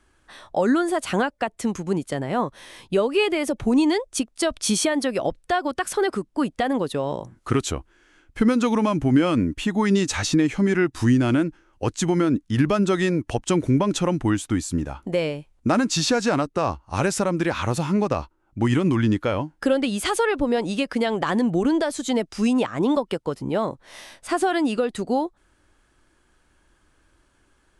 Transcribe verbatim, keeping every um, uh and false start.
언론사 장악 같은 부분 있잖아요. 여기에 대해서 본인은 직접 지시한 적이 없다고 딱 선을 긋고 있다는 거죠. 그렇죠. 표면적으로만 보면 피고인이 자신의 혐의를 부인하는 어찌 보면 일반적인 법정 공방처럼 보일 수도 있습니다. 네. 나는 지시하지 않았다. 아랫사람들이 알아서 한 거다. 뭐 이런 논리니까요. 그런데 이 사설을 보면 이게 그냥 나는 모른다 수준의 부인이 아닌 것 같거든요. 사설은 이걸 두고